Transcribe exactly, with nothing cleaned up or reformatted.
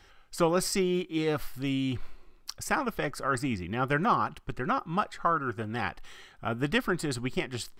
So let's see if the sound effects are as easy. Now they're not, but they're not much harder than that. Uh, the difference is we can't just